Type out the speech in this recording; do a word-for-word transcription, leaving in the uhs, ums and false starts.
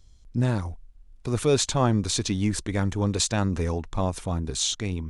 Now, for the first time the city youth began to understand the old Pathfinder's scheme.